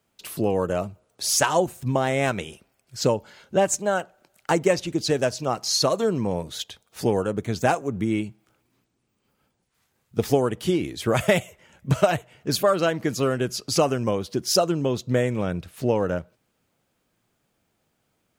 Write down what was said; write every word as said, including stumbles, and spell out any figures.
Florida, South Miami. So that's not, I guess you could say that's not southernmost Florida, because that would be the Florida Keys, right? But as far as I'm concerned, it's southernmost. It's southernmost mainland Florida.